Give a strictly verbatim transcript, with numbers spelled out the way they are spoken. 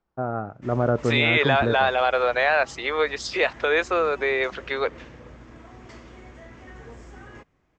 la, la maratoneada Sí, la, la, completa. la maratoneada, sí, pues yo sí, hasta de eso, de, porque